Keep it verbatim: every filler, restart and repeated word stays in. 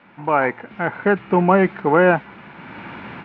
Bike, I had to make the